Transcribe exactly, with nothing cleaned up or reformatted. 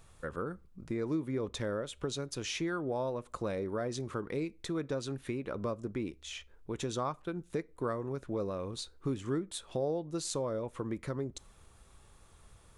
River, the alluvial terrace presents a sheer wall of clay rising from eight to a dozen feet above the beach, which is often thick grown with willows, whose roots hold the soil from becoming